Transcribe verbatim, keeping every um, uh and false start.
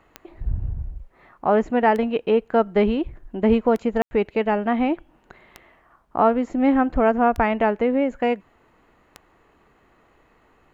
और इसमें डालेंगे एक कप दही। दही को अच्छी तरह फेंट के डालना है और इसमें हम थोड़ा थोड़ा पानी डालते हुए इसका एक